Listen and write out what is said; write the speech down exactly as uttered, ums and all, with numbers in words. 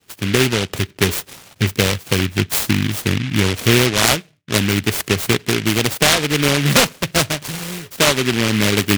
The Labour picked this as their favourite season. You'll hear why when they discuss it, but we're going to start with an Neil. Start with an Neil Nelligan